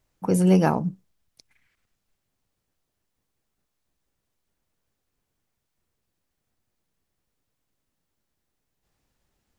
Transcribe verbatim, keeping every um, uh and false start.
Coisa legal.